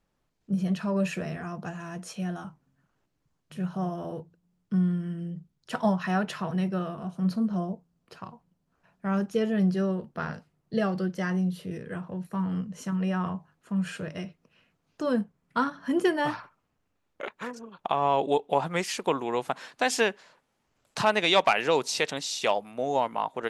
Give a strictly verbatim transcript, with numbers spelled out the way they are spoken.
你先焯个水，然后把它切了之后，嗯，炒哦还要炒那个红葱头，炒，然后接着你就把料都加进去，然后放香料，放水，炖啊，很简单。啊，我我还没试过卤肉饭，但是它那个要把肉切成小末儿吗？或者